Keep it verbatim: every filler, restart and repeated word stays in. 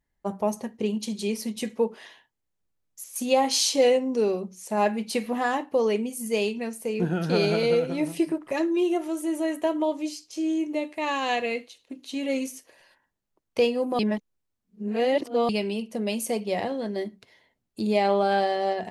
Ela posta print disso, tipo, se achando, sabe? Tipo, ah, polemizei, não sei o quê. E eu fico, amiga, você só está mal vestida, cara. Tipo, tira isso. Tem uma vergonha, amiga minha que também segue ela, né? E ela,